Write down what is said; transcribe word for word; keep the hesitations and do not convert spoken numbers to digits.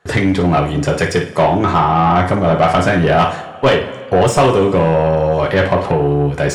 聽眾留言就直接講下今個禮拜發生嘅嘢啦。喂，我收到個 AirPods Pro 第